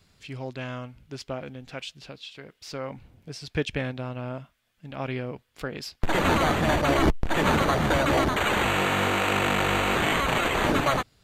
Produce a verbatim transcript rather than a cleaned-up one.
if you hold down this button and touch the touch strip. So this is pitch bend on a an audio phrase.